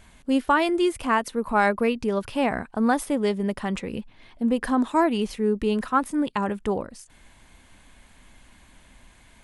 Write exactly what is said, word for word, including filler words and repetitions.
We find these cats require a great deal of care unless they live in the country, and become hardy through being constantly out of doors.